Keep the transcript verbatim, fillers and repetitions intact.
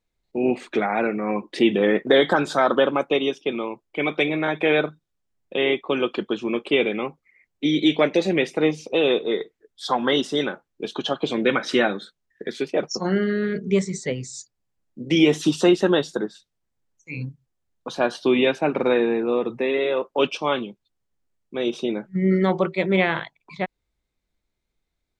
Uf, claro, no, sí, debe, debe cansar ver materias que no, que no tengan nada que ver eh, con lo que pues uno quiere, ¿no? ¿Y, y cuántos semestres eh, eh, son medicina? He escuchado que son demasiados. ¿Eso es cierto? Son dieciséis. Dieciséis semestres. Sí. O sea, estudias alrededor de ocho años medicina. No, porque mira,